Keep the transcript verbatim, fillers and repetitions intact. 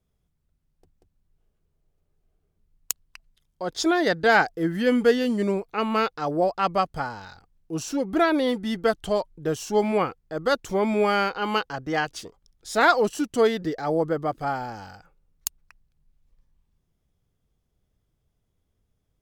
Ɔkyena yɛda a ewiem bɛyɛ nwunu ama awɔ aba paa. Osuo brane bi bɛtɔ dasuo mu a ɛbɛtoa mu a ama ade akye. Saa osutɔ yi de awɔ bɛba paa.